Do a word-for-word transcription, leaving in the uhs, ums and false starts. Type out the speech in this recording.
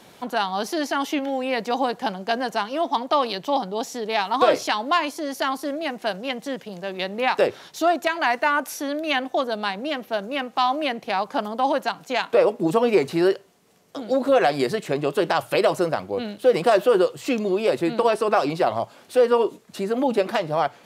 涨，而事实上畜牧业就会可能跟着涨，因为黄豆也做很多饲料，然后小麦事实上是面粉、面制品的原料，对，所以将来大家吃面或者买面粉、面包、面条，可能都会涨价。对我补充一点，其实乌克兰也是全球最大肥料生产国，嗯、所以你看，所有的畜牧业其实都会受到影响哈。嗯、所以说，其实目前看起来。